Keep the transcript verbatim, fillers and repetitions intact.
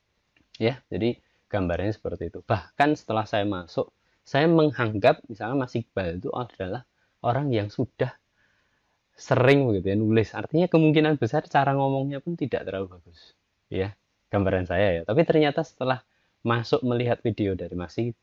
Ya, jadi gambarnya seperti itu. Bahkan setelah saya masuk, saya menganggap misalnya Mas Iqbal itu adalah orang yang sudah sering begitu ya nulis. Artinya kemungkinan besar cara ngomongnya pun tidak terlalu bagus. Ya, gambaran saya ya. Tapi ternyata setelah masuk melihat video dari Mas